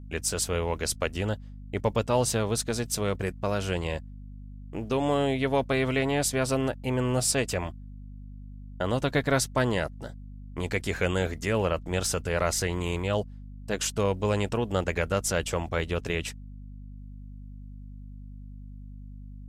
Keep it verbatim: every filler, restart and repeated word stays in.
в лице своего господина и попытался высказать свое предположение. «Думаю, его появление связано именно с этим». Оно-то как раз понятно. Никаких иных дел Ратмир с этой расой не имел, так что было нетрудно догадаться, о чем пойдет речь.